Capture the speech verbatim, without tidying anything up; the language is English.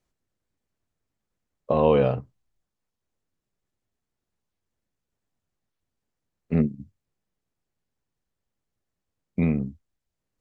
Oh yeah. Mm, mm.